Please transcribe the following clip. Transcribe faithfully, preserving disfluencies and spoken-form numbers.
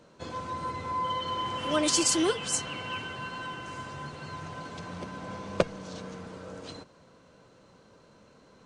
Want to shoot some hoops?